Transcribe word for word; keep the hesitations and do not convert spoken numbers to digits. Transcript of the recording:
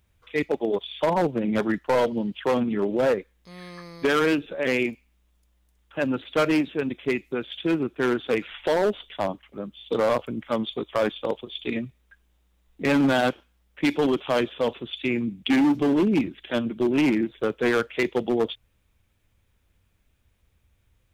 capable of solving every problem thrown your way. Mm. There is a, and the studies indicate this too, that there is a false confidence that often comes with high self-esteem, in that people with high self-esteem do believe, tend to believe, that they are capable of